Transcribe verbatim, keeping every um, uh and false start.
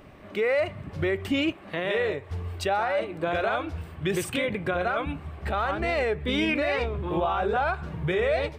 के बैठी है, चाय गरम बिस्किट गरम, खाने पीने वाला बे